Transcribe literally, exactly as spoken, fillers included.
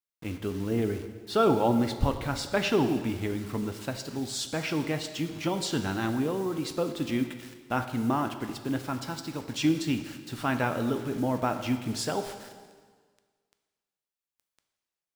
in Dún Laoghaire. So, on this podcast special, we'll be hearing from the festival's special guest, Duke Johnson, and, and we already spoke to Duke back in March, but it's been a fantastic opportunity to find out a little bit more about Duke himself.